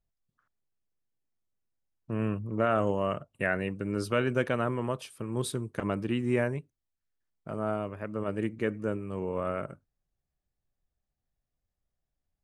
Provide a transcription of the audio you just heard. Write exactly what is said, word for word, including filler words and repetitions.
امم لا، هو يعني بالنسبة لي ده كان أهم ماتش في الموسم كمدريدي يعني. أنا بحب مدريد جدا و